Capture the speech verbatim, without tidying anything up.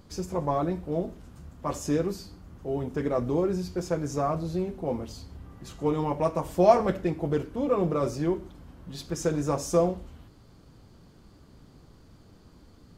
que vocês trabalhem com parceiros ou integradores especializados em e-commerce. Escolham uma plataforma que tem cobertura no Brasil de especialização